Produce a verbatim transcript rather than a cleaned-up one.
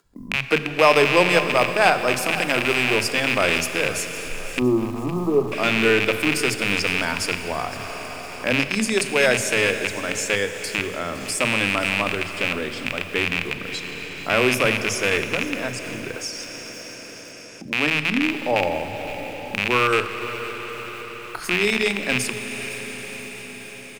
But while they blow me up about that, like something I really will stand by is this. Under the food system is a massive lie. And the easiest way I say it is when I say it to um, someone in my mother's generation, like baby boomers. I always like to say, let me ask you this. When you all were creating and su-